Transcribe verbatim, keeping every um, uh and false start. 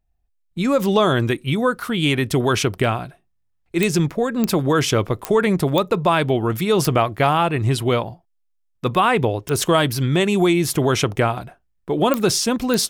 You have learned that you are created to worship God. It is important to worship according to what the Bible reveals about God and His will. The Bible describes many ways to worship God, but one of the simplest